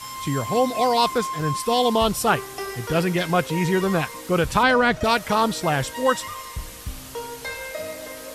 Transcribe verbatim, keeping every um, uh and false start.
to your home or office and install them on site. It doesn't get much easier than that. Go to TireRack.com slash sports